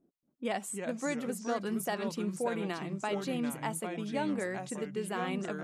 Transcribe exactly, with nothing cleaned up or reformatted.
Yes, yes, the bridge was built in seventeen forty-nine by James Essex the Younger to the design of